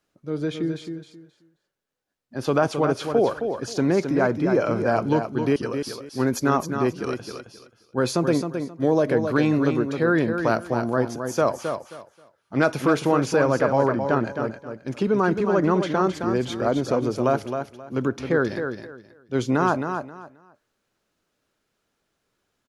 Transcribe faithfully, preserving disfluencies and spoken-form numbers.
those issues. And so that's, so what, that's it's what it's for. It's to make, it's to the, make idea the idea of that look that ridiculous, ridiculous when it's not, when it's ridiculous. not ridiculous. Whereas something, Whereas something more like more a like green, green libertarian, libertarian platform, platform writes itself. itself. I'm not the I'm first, not the one, first one to say, like, I've already, like, I've already done, done it. Like, and keep in mind, people like Noam Chomsky, they describe themselves as left, left libertarian. There's not...